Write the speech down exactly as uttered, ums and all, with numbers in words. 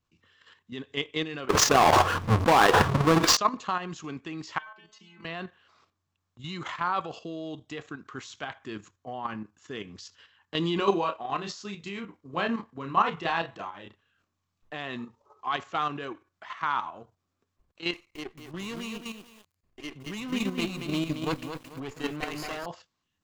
in, in and of itself. But when sometimes when things happen to you, man, you have a whole different perspective on things. And you know what? Honestly, dude, when when my dad died and I found out how, it it really it really made me look within myself